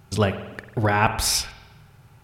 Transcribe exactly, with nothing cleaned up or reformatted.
like raps